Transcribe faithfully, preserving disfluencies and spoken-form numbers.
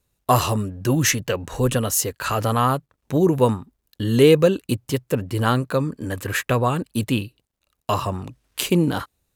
अहं दूषितभोजनस्य खादनात् पूर्वं लेबल् इत्यत्र दिनाङ्कं न दृष्टवान् इति अहं खिन्नः।